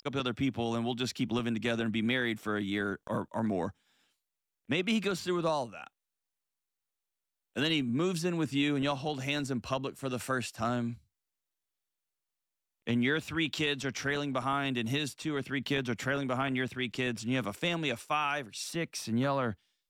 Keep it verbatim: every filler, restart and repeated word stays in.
up with other people and we'll just keep living together and be married for a year or, or more. Maybe he goes through with all of that. And then he moves in with you and y'all hold hands in public for the first time. And your three kids are trailing behind and his two or three kids are trailing behind your three kids. And you have a family of five or six and y'all are